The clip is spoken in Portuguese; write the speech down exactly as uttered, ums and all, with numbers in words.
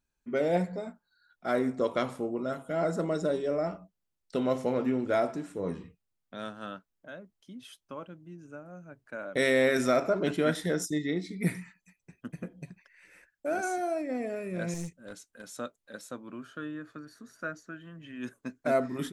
Coberta, aí toca fogo na casa, mas aí ela toma a forma de um gato e foge. Aham. É, que história bizarra, cara. É, exatamente, eu achei assim, gente. Essa, Ai, ai, ai, essa, ai. essa, essa, essa bruxa ia fazer sucesso hoje em dia. A bruxa